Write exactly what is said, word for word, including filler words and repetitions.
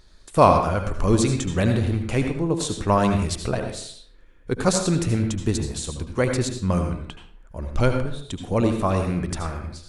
Father proposing to render him capable of supplying his place, accustomed him to business of the greatest moment, on purpose to qualify him betimes.